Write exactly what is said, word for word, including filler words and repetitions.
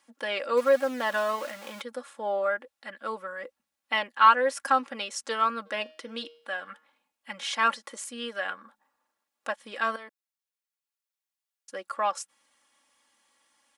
they over the meadow and into the ford and over it. And Otter's company stood on the bank to meet them, and shouted to see them. But the others, they crossed.